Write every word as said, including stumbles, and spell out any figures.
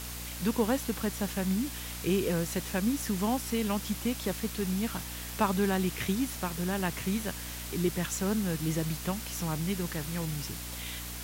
Donc on reste près de sa famille et euh, cette famille souvent c'est l'entité qui a fait tenir par-delà les crises, par-delà la crise, les personnes, les habitants qui sont amenés donc à venir au musée.